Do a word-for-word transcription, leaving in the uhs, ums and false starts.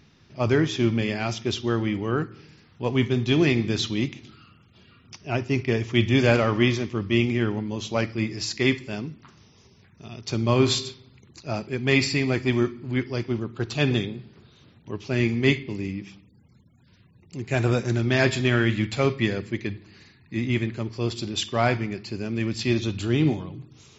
others who may ask us where we were, what we've been doing this week. I think if we do that, our reason for being here will most likely escape them. Uh, to most, uh, it may seem like, they were, we, like we were pretending or playing make-believe, kind of a, an imaginary utopia. If we could even come close to describing it to them, they would see it as a dream world.